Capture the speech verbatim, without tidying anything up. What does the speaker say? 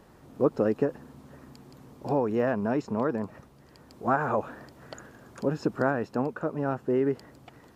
Looked like it. Oh yeah, nice northern. Wow, what a surprise. Don't cut me off, baby.